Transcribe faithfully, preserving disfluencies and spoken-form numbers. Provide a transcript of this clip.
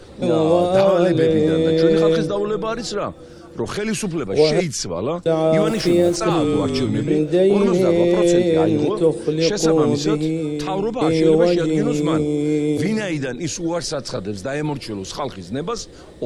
დავალებებიდან და ჩვენი ხალხის დავალება არის რა? რომ ხელისუფლება შეიცვალა, ივანიშვილმა წააგო არჩევნები, ორმოცდაოთხ პროცენტი აიღო, შესაბამისად, მთავრობა არჩევნებაში შეადგინოს მან. ვინაიდან ის უარს აცხადებს და ემორჩილოს ხალხის ნებას,